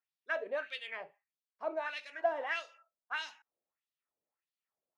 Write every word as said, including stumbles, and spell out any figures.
แล้วเดี๋ยวนี้มันเป็นยังไงทำงานอะไรกันไม่ได้แล้วฮะ